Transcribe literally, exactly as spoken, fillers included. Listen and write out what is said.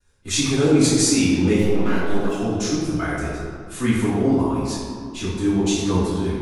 If she can only succeed in making Matt know the whole truth about it, free from all lies, she'll do what she's got to do.